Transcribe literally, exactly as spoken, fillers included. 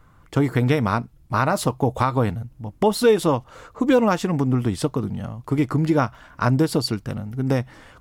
적이 굉장히 많, 많았었고 과거에는 뭐 버스에서 흡연을 하시는 분들도 있었거든요. 그게 금지가 안 됐었을 때는. 근데